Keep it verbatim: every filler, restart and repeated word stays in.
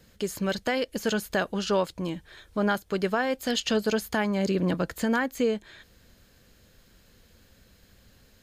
Кількість смертей зросте у жовтні. Вона сподівається, що зростання рівня вакцинації